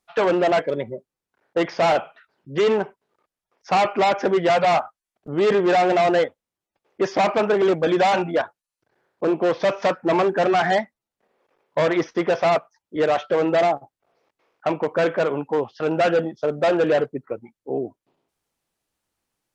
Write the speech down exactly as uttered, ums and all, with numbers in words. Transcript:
वंदना करनी है एक साथ। जिन सात लाख से भी ज्यादा वीर वीरांगनाओं ने इस स्वातंत्र के लिए बलिदान दिया, उनको सत सत नमन करना है। और इसी के साथ ये राष्ट्रवंदना हमको कर कर उनको श्रद्धांजलि श्रद्धांजलि अर्पित करनी। ओ